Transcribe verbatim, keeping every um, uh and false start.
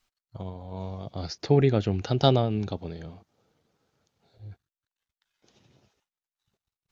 어, 아, 스토리가 좀 탄탄한가 보네요.